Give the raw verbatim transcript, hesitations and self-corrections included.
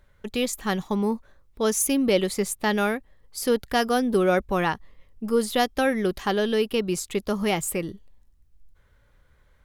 জনবসতিৰ স্থানসমূহ পশ্চিম বেলুচিস্তানৰ ছুটকাগন দোৰৰ পৰা গুজৰাটৰ লোথাললৈকে বিস্তৃত হৈ আছিল।